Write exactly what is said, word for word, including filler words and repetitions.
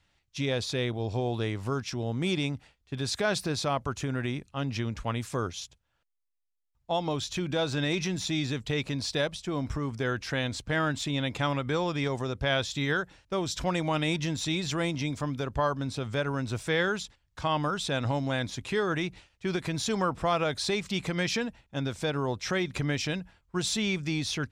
G S A will hold a virtual meeting to discuss this opportunity on June twenty-first. Almost two dozen agencies have taken steps to improve their transparency and accountability over the past year. Those twenty-one agencies, ranging from the Departments of Veterans Affairs, Commerce, and Homeland Security to the Consumer Product Safety Commission and the Federal Trade Commission, received these certificates.